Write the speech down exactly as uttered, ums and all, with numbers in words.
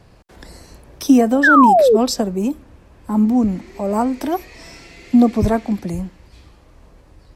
Qui a dos amics vol servir, amb un o l'altre no podrà complir.